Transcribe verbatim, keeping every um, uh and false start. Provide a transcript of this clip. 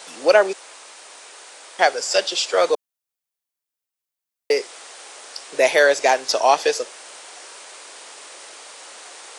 what are we having such a struggle that Harris got into office?